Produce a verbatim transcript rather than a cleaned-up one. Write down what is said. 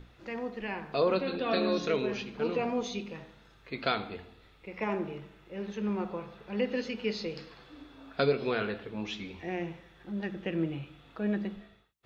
Tem outra. Ahora tengo otra música, ¿no? Otra música. Que cambia. Que cambia. Eu disso non me acordo. A letra sí que sei. A ver como é a letra, como sigue. Eh, onde é que terminei? Coi non te...